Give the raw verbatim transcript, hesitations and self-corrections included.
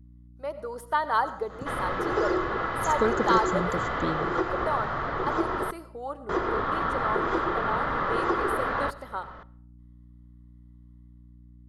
ਮੈਂ ਦੋਸਤਾਂ ਨਾਲ ਗੱਡੀ ਸਾਂਝੀ ਕਰੀ, ਸਾਡੀ Сколько ਤਾਕਤ процентов ਪੀਣ ਨੂੰ pили? ਘਟਾਉਣ ਅਤੇ ਕਿਸੇ ਹੋਰ ਨੂੰ ਗੱਡੀ ਚਲਾਉਣ ਦੇ ਤਣਾਅ ਨੂੰ ਦੇਖ ਕੇ ਸੰਤੁਸ਼ਟ ਹਾਂ।